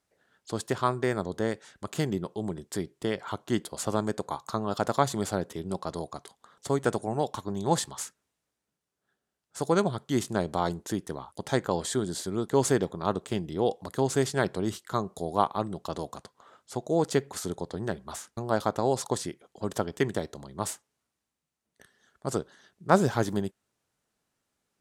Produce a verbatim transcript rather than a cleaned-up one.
そして判例などで、まあ、権利の有無についてはっきりと定めとか考え方が示されているのかどうかと、そういったところの確認をします。そこでもはっきりしない場合については、対価を収受する強制力のある権利を、まあ、強制しない取引慣行があるのかどうかと、そこをチェックすることになります。考え方を少し掘り下げてみたいと思います。まず、なぜ初めに